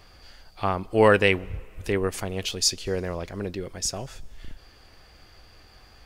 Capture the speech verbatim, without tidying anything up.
um, or they they were financially secure and they were like, I'm going to do it myself.